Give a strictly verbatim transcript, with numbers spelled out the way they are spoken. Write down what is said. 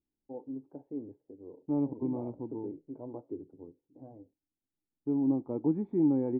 難しいんですけど、なるほどなるほど、頑張ってるところですね。はい。でもなんかご自身のやり